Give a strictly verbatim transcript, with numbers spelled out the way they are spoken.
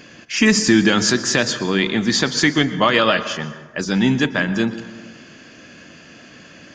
She stood unsuccessfully in the subsequent by-election as an independent.